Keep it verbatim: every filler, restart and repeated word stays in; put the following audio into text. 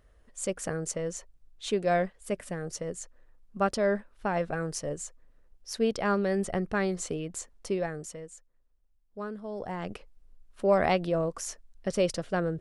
six ounces, sugar, six ounces, butter, five ounces, sweet almonds and pine seeds, two ounces, one whole egg, four egg yolks, a taste of lemon